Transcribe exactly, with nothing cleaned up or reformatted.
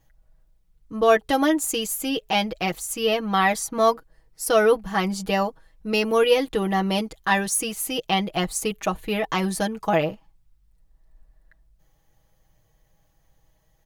বৰ্তমান C C and F C March mug স্বৰূপ Bhanjdeo memorial tournament আৰু C C and F C ট্ৰফীৰ আয়োজন কৰে।